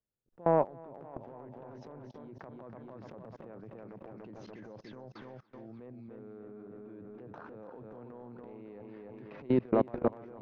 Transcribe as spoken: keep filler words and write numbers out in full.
Pas, on peut pas avoir une personne qui est capable de s'adapter avec n'importe quelle situation, ou même euh, de- d'être euh, autonome et, et de créer de la valeur